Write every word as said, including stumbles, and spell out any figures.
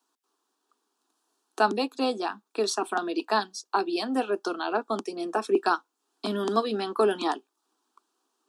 També creia que els afroamericans havien de retornar al continent africà, en un moviment colonial.